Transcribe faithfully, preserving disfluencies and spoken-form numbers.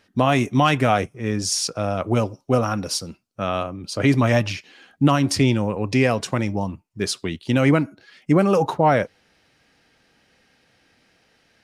My my guy is uh, Will Will Anderson. Um, so he's my edge nineteen or, or D L twenty-one this week. You know, he went he went a little quiet